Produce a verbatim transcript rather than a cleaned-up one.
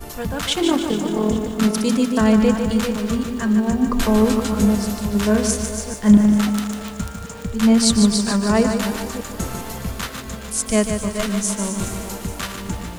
Production of the world must be divided equally among all cornerstones, and happiness must arrive instead of himself.